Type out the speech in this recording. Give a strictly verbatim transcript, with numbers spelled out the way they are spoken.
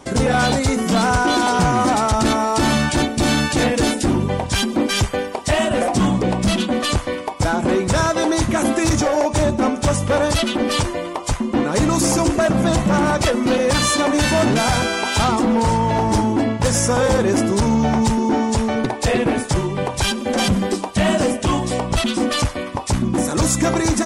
realizar. Eres tú, eres tú, la reina de mi castillo que tanto esperé, una ilusión perfecta que me hace a mí volar. Amor, esa eres tú. Eres tú, eres tú, esa luz que brilla